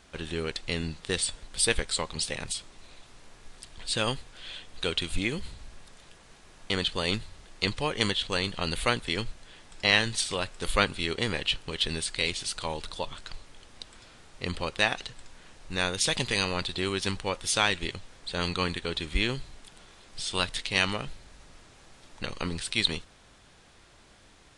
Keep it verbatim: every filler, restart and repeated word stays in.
to do it in this specific circumstance. So go to View, Image Plane, import image plane on the front view, and select the front view image, which in this case is called clock. Import that. Now the second thing I want to do is import the side view. So I'm going to go to View, select Camera. No, I mean excuse me.